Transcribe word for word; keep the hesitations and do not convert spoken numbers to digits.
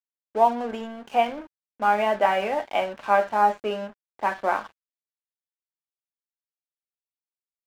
Wong Lin Ken, Maria Dyer, and Kartar Singh Thakrar.